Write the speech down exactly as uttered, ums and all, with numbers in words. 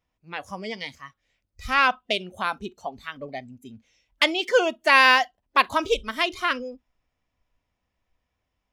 หมายความว่ายังไงคะถ้าเป็นความผิดของทางโรงแรมจริงๆอันนี้คือจะปัดความผิดมาให้ทาง